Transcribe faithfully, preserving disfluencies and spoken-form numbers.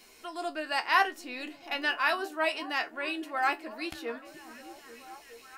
a little bit of that attitude, and that I was right in that range where I could reach him.